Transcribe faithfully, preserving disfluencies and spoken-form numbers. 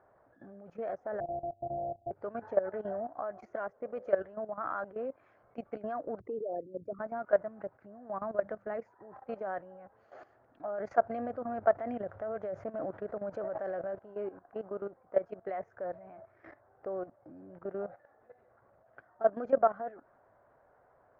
मुझे ऐसा लगा तो मैं चल रही हूँ और जिस रास्ते पे चल रही हूँ वहाँ आगे तितलियाँ उड़ती जा रही हैं, जहाँ जहाँ कदम रख रही हूँ वहाँ बटरफ्लाइज उड़ती जा रही हैं। और सपने में तो हमें पता नहीं लगता, और जैसे मैं उठी तो मुझे पता लगा कि ये कि गुरु पिताजी ब्लेस कर रहे हैं। तो गुरु, और मुझे बाहर